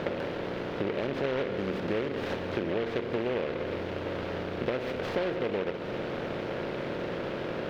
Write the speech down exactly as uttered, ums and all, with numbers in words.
who enter these gates to worship the Lord. Thus says the Lord of